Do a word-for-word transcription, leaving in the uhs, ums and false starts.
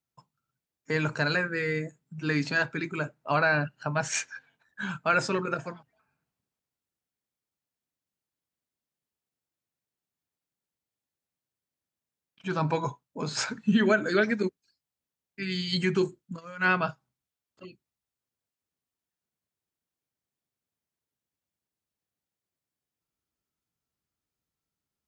En los canales de televisión de las películas. Ahora jamás. Ahora solo plataforma. Yo tampoco. O sea, igual, igual que tú. Y YouTube. No veo nada más. Sí.